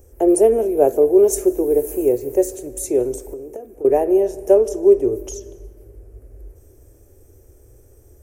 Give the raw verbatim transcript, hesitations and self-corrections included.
ens han arribat algunes fotografies i descripcions contemporànies dels golluts.